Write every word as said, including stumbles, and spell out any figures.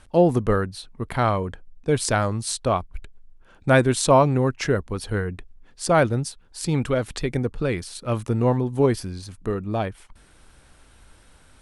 All the birds were cowed. Their sounds stopped. Neither song nor chirp was heard. Silence seemed to have taken the place of the normal voices of bird life.